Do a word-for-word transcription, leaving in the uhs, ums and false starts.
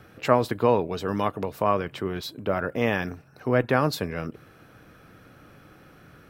Charles de Gaulle was a remarkable father to his daughter Anne, who had Down syndrome.